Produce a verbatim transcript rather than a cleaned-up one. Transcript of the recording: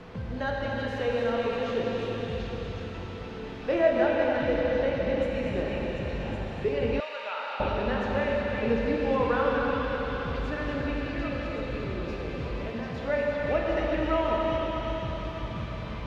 Nothing to say in opposition. They had nothing to say against these men. They had healed a guy, and that's great. And there's people around them consider them to be heroes, and that's great. What did they do wrong?